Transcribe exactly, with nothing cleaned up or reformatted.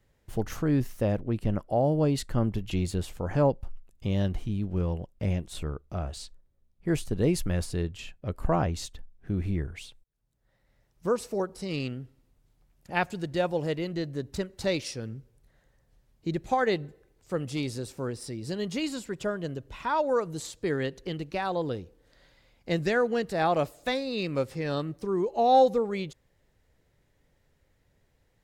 truth that we can always come to Jesus for help, and He will answer us. Here's today's message, a Christ who hears. Verse fourteen, after the devil had ended the temptation, he departed from Jesus for a season, and Jesus returned in the power of the Spirit into Galilee. And there went out a fame of him through all the region.